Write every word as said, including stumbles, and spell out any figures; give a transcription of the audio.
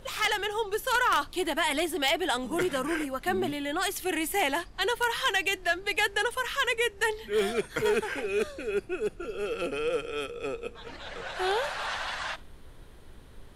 الحالة منهم بسرعة كده بقى. لازم اقابل انجوري ضروري واكمل اللي ناقص في الرسالة. انا فرحانة جدا بجد، انا فرحانة جدا. ها؟